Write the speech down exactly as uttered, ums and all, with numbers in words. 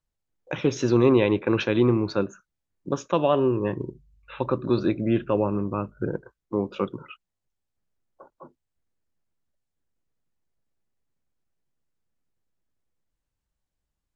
آخر سيزونين يعني كانوا شايلين المسلسل، بس طبعا يعني فقد جزء كبير طبعا من بعد موت راجنر.